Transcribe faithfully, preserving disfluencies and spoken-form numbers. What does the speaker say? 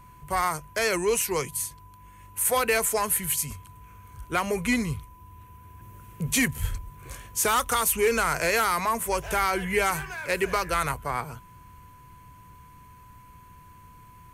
pa eh Rolls Royce, Ford F one fifty, Lamborghini, Jeep. Sa cars we na eh amanfo ta wia e de ba Ghana pa.